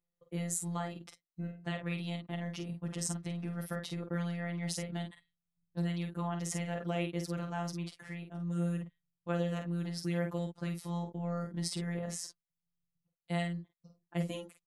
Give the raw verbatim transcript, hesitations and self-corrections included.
is light, that radiant energy, which is something you referred to earlier in your statement. And then you go on to say that light is what allows me to create a mood, whether that mood is lyrical, playful, or mysterious. And I think